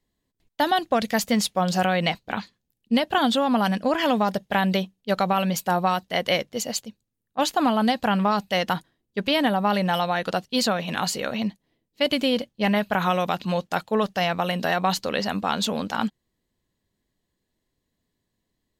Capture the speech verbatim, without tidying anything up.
Tämän podcastin sponsoroi Nepra. Nepra on suomalainen urheiluvaatebrändi, joka valmistaa vaatteet eettisesti. Ostamalla Nepran vaatteita jo pienellä valinnalla vaikutat isoihin asioihin. Fetitid ja Nepra haluavat muuttaa kuluttajien valintoja vastuullisempaan suuntaan.